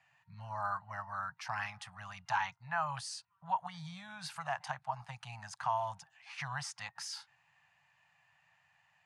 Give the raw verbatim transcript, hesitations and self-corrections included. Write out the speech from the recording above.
more where we're trying to really diagnose. What we use for that type one thinking is called heuristics.